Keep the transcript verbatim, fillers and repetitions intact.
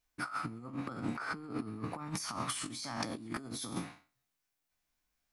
和本科鹅观草属下的一个种。